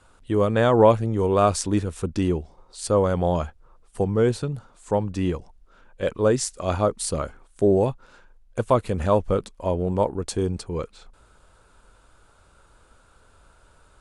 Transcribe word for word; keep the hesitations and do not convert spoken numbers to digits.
You are now writing your last letter for Deal. So am I. For Merton, from Deal. At least I hope so, for, if I can help it, I will not return to it.